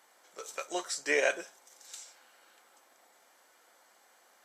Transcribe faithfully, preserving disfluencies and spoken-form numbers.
that, that looks dead.